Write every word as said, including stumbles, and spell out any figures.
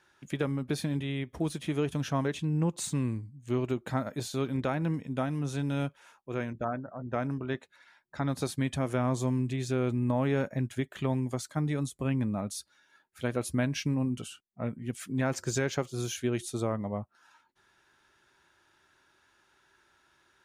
wieder ein bisschen in die positive Richtung schauen. Welchen Nutzen würde, kann, ist so in deinem, in deinem Sinne oder in, dein, in deinem Blick, kann uns das Metaversum, diese neue Entwicklung, was kann die uns bringen als, vielleicht als Menschen und, ja, als Gesellschaft ist es schwierig zu sagen, aber